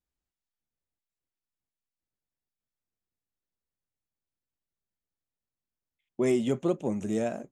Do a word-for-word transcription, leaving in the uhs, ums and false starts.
Güey, yo propondría